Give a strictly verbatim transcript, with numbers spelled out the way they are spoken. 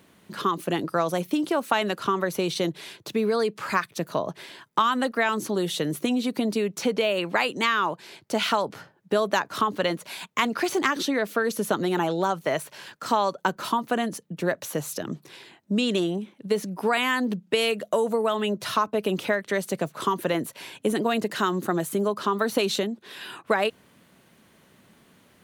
confident girls, I think you'll find the conversation to be really practical, on-the-ground solutions, things you can do today, right now, to help build that confidence. And Kristen actually refers to something, and I love this, called a confidence drip system. Meaning this grand, big, overwhelming topic and characteristic of confidence isn't going to come from a single conversation, right?